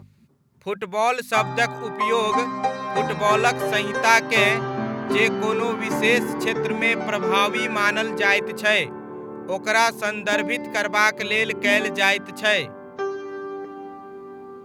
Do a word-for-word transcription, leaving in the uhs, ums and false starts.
Football शब्दक उपयोग फुटबॉलक संहिताकेँ, जे कोनो विशेष क्षेत्रमे प्रभावी मानल जाइत छै, ओकरा सन्दर्भित करबाक लेल कयल जाइत छै।